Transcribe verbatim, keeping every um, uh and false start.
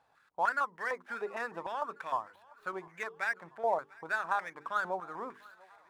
Why not break through the ends of all the cars, so we can get back and forth without having to climb over the roofs?